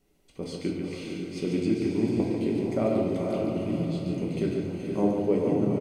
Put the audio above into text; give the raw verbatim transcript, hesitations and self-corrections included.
Parce que ça veut dire que n'importe quel cadre de vie, n'importe quel employé